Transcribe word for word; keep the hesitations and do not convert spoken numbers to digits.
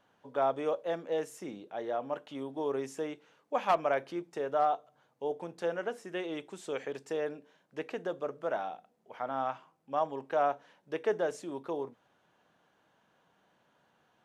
gaabiyo M A C ayaa markii ugu horeysay waxa maraakiibteeda oo konteenaro siday ay ku soo xirteen dekada Berbera waxana maamulka dekadaasi uu ka war